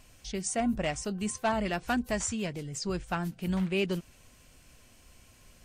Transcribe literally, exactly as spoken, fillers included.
C'è sempre a soddisfare la fantasia delle sue fan che non vedono